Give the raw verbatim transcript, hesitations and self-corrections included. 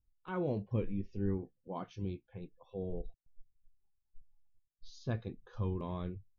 I won't put you through watching me paint the whole second coat on.